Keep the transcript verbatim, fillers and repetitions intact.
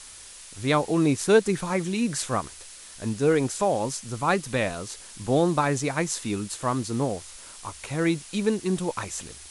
We are only thirty-five leagues from it, and during thaws the white bears, borne by the ice fields from the north, are carried even into Iceland.